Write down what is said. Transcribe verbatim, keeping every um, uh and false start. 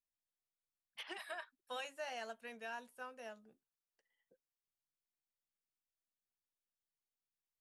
Pois é, ela aprendeu a lição dela.